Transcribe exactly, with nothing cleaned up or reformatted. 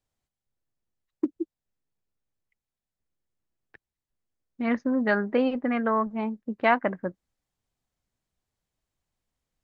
मेरे से तो जलते ही इतने लोग हैं कि क्या कर सकते।